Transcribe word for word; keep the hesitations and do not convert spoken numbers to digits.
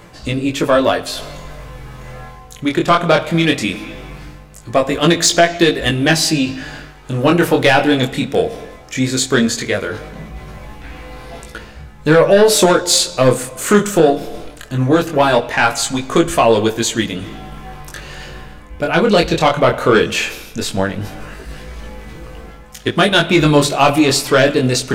in each of our lives. We could talk about community, about the unexpected and messy and wonderful gathering of people Jesus brings together. There are all sorts of fruitful and worthwhile paths we could follow with this reading. But I would like to talk about courage this morning. It might not be the most obvious thread in this